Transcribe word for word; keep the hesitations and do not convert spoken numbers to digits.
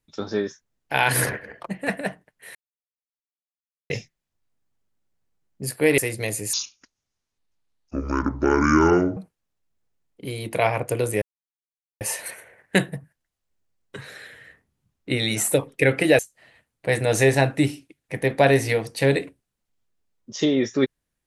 Entonces, Ah, sí. Yo escogería seis meses Comer pareado. y trabajar todos los días. Y listo. Creo que ya. es- Pues no sé, Santi, ¿qué te pareció? Chévere. Sí, estoy